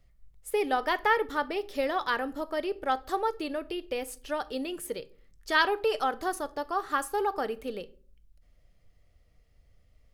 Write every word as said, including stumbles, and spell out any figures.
ସେ ଲଗାତାର ଭାବେ ଖେଳ ଆରମ୍ଭ କରି ପ୍ରଥମ ତିନୋଟି ଟେଷ୍ଟର ଇନିଂସରେ ଚାରୋଟି ଅର୍ଦ୍ଧଶତକ ହାସଲ କରିଥିଲେ ।